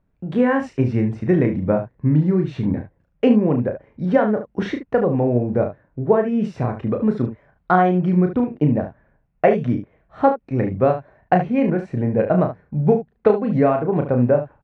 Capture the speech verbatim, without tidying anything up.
gas ꯑꯦꯖꯦꯟꯁꯤꯗ ꯂꯩꯔꯤꯕ ꯃꯤꯑꯣꯏꯁꯤꯡꯅ ꯑꯩꯉꯣꯟꯗ ꯌꯥꯝꯅ ꯎꯁꯤꯠꯇꯕ ꯃꯑꯣꯡꯗ ꯋꯥꯔꯤ ꯁꯥꯈꯤꯕ ꯑꯃꯁꯨꯡ ꯑꯥꯏꯟꯒꯤ ꯃꯇꯨꯡ ꯏꯟꯅ ꯑꯩꯒꯤ ꯍꯛ ꯂꯩꯕ ꯑꯍꯦꯟꯕ ꯁꯤꯂꯤꯟꯗꯔ ꯑꯃ ꯕꯨꯛ ꯇꯧꯕ ꯌꯥꯗꯕ ꯃꯇꯝꯗ